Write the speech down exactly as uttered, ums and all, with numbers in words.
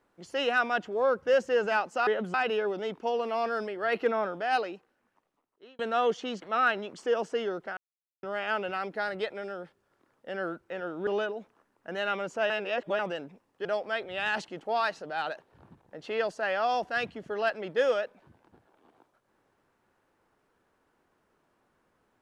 You see how much work this is outside here with me pulling on her and me raking on her belly. Even though she's mine, you can still see her kind of around, and I'm kind of getting in her, in her, in her real little. And then I'm going to say, well, then don't make me ask you twice about it. And she'll say, oh, thank you for letting me do it.